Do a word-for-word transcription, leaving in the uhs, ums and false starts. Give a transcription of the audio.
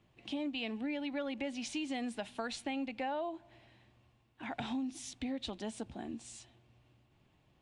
can be in really, really busy seasons, the first thing to go, our own spiritual disciplines.